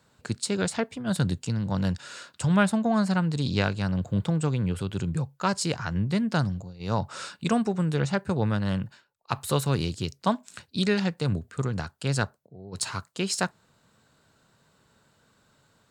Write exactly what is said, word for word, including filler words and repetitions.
그 책을 살피면서 느끼는 거는 정말 성공한 사람들이 이야기하는 공통적인 요소들은 몇 가지 안 된다는 거예요. 이런 부분들을 살펴보면은 앞서서 얘기했던 일을 할 때 목표를 낮게 잡고 작게 시작